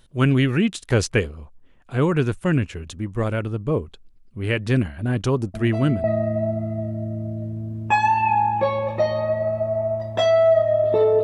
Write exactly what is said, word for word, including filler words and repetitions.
When we reached Castello, I ordered the furniture to be brought out of the boat. We had dinner, and I told the three women.